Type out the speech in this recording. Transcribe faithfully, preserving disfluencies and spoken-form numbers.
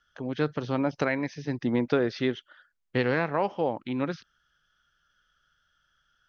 que muchas personas traen ese sentimiento de decir, pero era rojo y no eres